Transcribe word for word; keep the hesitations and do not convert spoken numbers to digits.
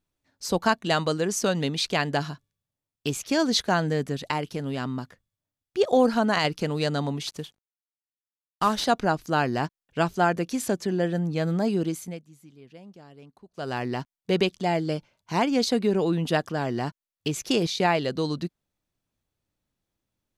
Sokak lambaları sönmemişken daha. Eski alışkanlığıdır erken uyanmak. Bir Orhan'a erken uyanamamıştır. Ahşap raflarla, raflardaki satırların yanına yöresine dizili rengarenk kuklalarla, bebeklerle, her yaşa göre oyuncaklarla, eski eşyayla dolu dük-